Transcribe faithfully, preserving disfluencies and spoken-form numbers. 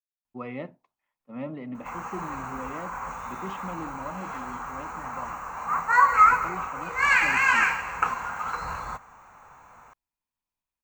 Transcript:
هوايات، تمام، لإن باحس إن الهوايات بتشمل المواهب والهوايات مع بعض، بتطلّع حاجات أحلى بكتير.